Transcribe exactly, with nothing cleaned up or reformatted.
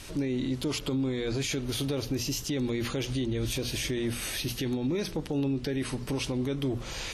И то, что мы за счет государственной системы и вхождения, вот сейчас еще и в систему ОМС по полному тарифу в прошлом году